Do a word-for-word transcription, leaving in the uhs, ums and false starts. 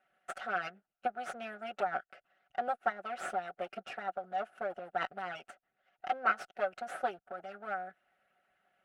time it was nearly dark, and the father said they could travel no further that night, and must go to sleep where they were.